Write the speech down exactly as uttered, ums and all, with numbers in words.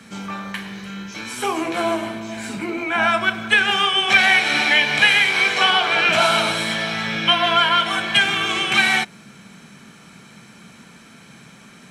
So long, I would do anything for love. Oh, I would do it.